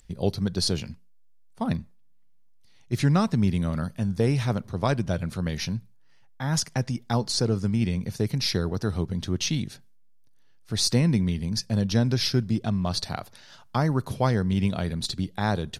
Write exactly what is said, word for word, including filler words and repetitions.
the ultimate decision. Fine. If you're not the meeting owner and they haven't provided that information, ask at the outset of the meeting if they can share what they're hoping to achieve. For standing meetings, an agenda should be a must-have. I require meeting items to be added to